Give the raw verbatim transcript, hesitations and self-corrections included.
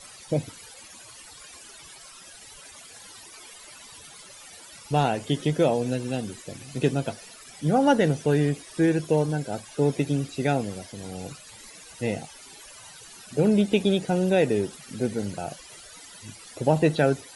まあ、結局は同じなんですかね。だけどなんか、今までのそういうツールとなんか圧倒的に違うのが、その、ね、論理的に考える部分が飛ばせちゃう